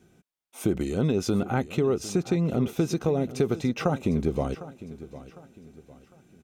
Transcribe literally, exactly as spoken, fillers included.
Fibion is an accurate sitting and physical activity tracking device.